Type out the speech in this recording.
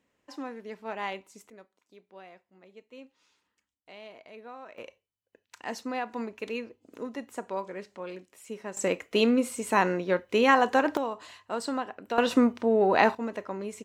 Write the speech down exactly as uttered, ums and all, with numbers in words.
τη διαφορά έτσι στην οπτική που έχουμε, γιατί ε, εγώ ε, ας πούμε από μικρή ούτε τις απόκριες πολύ τις είχα σε εκτίμηση σαν γιορτή, αλλά τώρα, το, όσο, τώρα πούμε, που έχω μετακομίσει